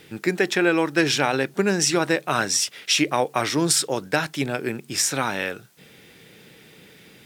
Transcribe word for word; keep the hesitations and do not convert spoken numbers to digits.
în cântecele lor de jale până în ziua de azi și au ajuns o datină în Israel.